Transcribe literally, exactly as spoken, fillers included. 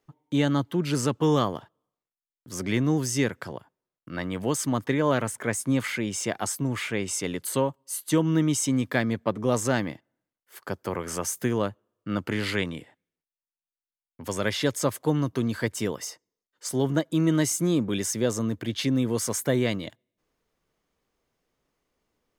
и она тут же запылала. Взглянул в зеркало. На него смотрело раскрасневшееся, оснувшееся лицо с темными синяками под глазами, в которых застыло напряжение. Возвращаться в комнату не хотелось. Словно именно с ней были связаны причины его состояния.